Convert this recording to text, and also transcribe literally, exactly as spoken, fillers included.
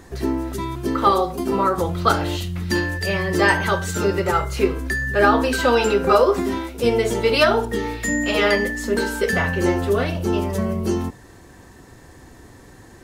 called Marvel Plush, and that helps smooth it out too. But I'll be showing you both in this video, and so just sit back and enjoy. And